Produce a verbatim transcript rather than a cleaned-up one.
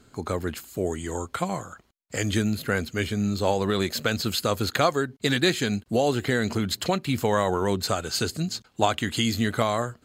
coverage for your car. Engines, transmissions, all the really expensive stuff is covered. In addition, Walser Care includes twenty-four hour roadside assistance, lock your keys in your car,